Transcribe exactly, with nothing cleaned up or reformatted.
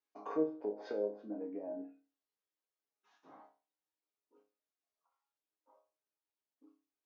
Crystal salesman again.